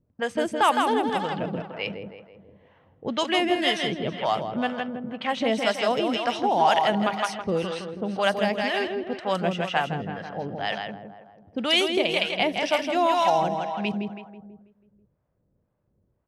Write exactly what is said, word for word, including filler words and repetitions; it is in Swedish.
Men sen stannar den på hundrasjuttio. Och då blev jag nyfiken på, men det kanske är så att jag inte har en maxpuls som går att räkna ut på tvåhundratjugofem minus ålder. Så då är grejen, eftersom jag har mitt